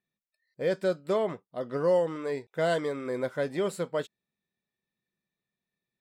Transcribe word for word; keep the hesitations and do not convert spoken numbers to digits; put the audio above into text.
Этот дом, огромный, каменный, находился почти